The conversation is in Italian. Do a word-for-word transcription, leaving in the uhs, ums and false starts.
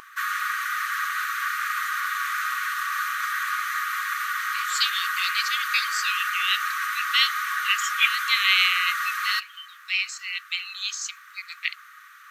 sogno, diciamo che è un sogno, eh, perché per me la Spagna è davvero un paese bellissimo, poi vabbè,